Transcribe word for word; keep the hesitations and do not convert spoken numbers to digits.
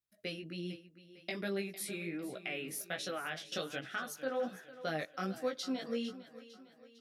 baby Amberly to a specialized children's hospital, but unfortunately,